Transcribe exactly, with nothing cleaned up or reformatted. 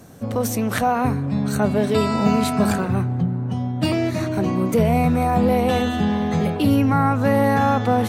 פה שמחה, חברים ומשפחה, אני מודה מהלב לאמא ואבא